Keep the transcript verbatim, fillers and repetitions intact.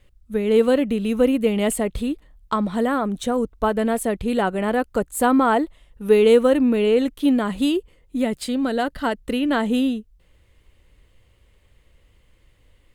वेळेवर डिलिव्हरी देण्यासाठी आम्हाला आमच्या उत्पादनासाठी लागणारा कच्चा माल वेळेवर मिळेल की नाही याची मला खात्री नाही.